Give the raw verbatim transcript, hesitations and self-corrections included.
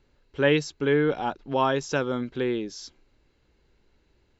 Place blue at Y seven please.